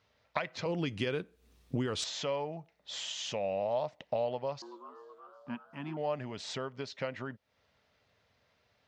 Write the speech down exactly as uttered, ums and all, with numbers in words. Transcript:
I totally get it. We are so soft, all of us, that anyone who has served this country